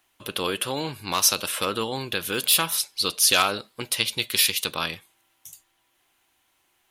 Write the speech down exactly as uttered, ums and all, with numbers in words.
Bedeutung maß er der Förderung der Wirtschafts-, Sozial- und Technikgeschichte bei.